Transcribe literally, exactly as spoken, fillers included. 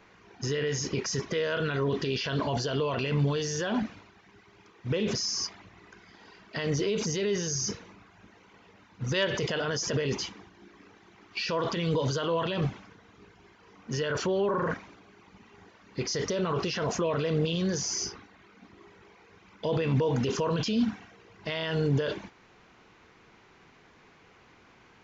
there is external rotation of the lower limb with the pelvis. And if there is vertical instability, shortening of the lower limb, therefore external rotation of lower limb means open book deformity and